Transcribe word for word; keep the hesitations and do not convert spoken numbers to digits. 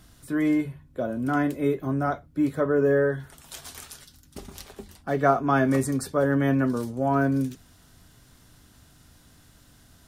three, got a nine eight on that B cover there. I got my Amazing Spider-Man number one.